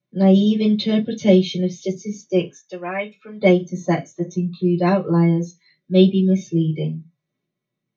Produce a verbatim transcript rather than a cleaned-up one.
Naive interpretation of statistics derived from datasets that include outliers may be misleading.